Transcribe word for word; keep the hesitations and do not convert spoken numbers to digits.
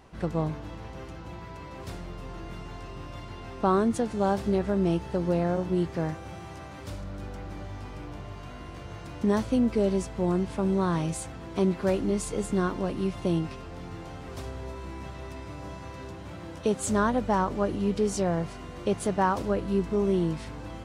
Bonds of love never make the wearer weaker. Nothing good is born from lies, and greatness is not what you think. It's not about what you deserve, it's about what you believe.